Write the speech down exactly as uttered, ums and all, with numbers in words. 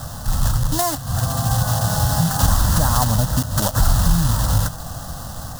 แน่ยาวหมดแล้วคิดปวด